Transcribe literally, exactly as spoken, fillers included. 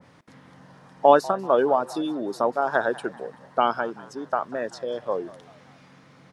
外甥女話知湖秀街係喺屯門，但係唔知搭咩車去